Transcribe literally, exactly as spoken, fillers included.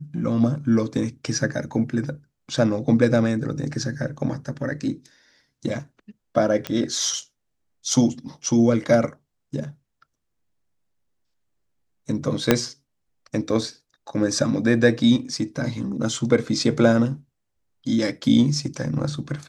loma, lo tienes que sacar completa, o sea, no completamente, lo tienes que sacar como hasta por aquí, ya, para que su- su- suba al carro, ya. Entonces, entonces, comenzamos desde aquí, si estás en una superficie plana, y aquí, si estás en una superficie